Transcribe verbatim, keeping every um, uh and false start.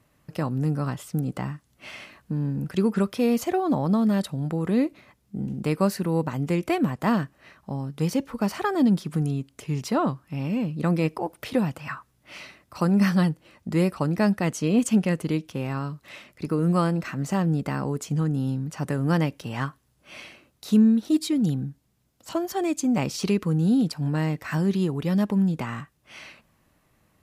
밖에 없는 것 같습니다. 음, 그리고 그렇게 새로운 언어나 정보를 내 것으로 만들 때마다 어, 뇌세포가 살아나는 기분이 들죠? 예, 이런 게 꼭 필요하대요. 건강한 뇌 건강까지 챙겨드릴게요. 그리고 응원 감사합니다. 오진호님, 저도 응원할게요. 김희주님, 선선해진 날씨를 보니 정말 가을이 오려나 봅니다.